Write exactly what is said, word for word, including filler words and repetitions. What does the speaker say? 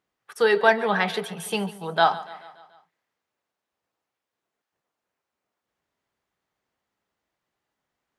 作为观众还是挺幸福的。